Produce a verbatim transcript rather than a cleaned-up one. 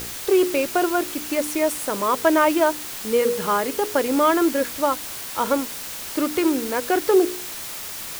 tree पेपर्वर्क् इत्यस्य समापनाय निर्धारितपरिमाणं दृष्ट्वा अहं त्रुटिं न कर्तुम्